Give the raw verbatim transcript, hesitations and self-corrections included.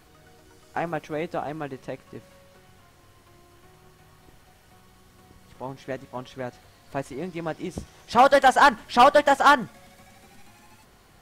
Einmal Traitor, einmal Detective. Ich brauche ein Schwert, ich brauche ein Schwert. Falls hier irgendjemand ist. Schaut euch das an! Schaut euch das an!